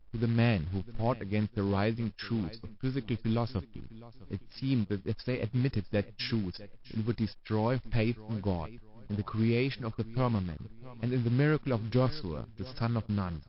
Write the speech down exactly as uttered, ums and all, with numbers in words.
To the man who fought against the rising truths of physical philosophy, it seemed that if they admitted that truth, it would destroy faith in God, in the creation of the firmament, and in the miracle of Joshua, the son of Nun.